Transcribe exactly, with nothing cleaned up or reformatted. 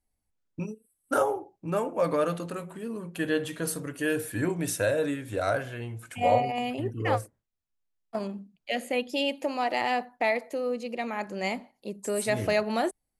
Hum, Não, não, agora eu tô tranquilo. Queria dicas sobre o quê? Filme, série, viagem, futebol? O É, que tu então, gosta? eu sei que tu mora perto de Gramado, né? E tu já foi Sim. algumas.